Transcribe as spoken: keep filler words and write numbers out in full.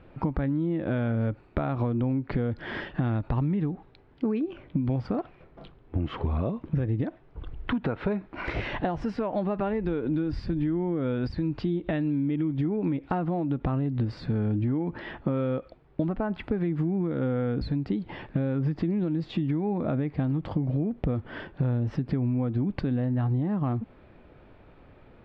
accompagné euh, par, donc, euh, euh, par Mélo. Oui. Bonsoir. Bonsoir. Vous allez bien? Tout à fait. Alors ce soir, on va parler de, de ce duo euh, Sunti and Mélo duo, mais avant de parler de ce duo, euh, on va parler un petit peu avec vous, euh, Sunti. Euh, vous étiez venu dans les studios avec un autre groupe, euh, c'était au mois d'août l'année dernière.